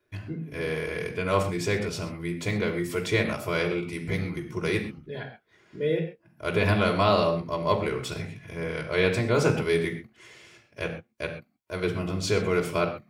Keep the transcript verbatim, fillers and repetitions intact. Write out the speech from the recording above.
øh, den offentlige sektor, som vi tænker, vi fortjener for alle de penge, vi putter i den. Ja. Men... Og det handler jo meget om, om oplevelser, ikke? Øh, og jeg tænker også, at du ved, at, at, at hvis man sådan ser på det fra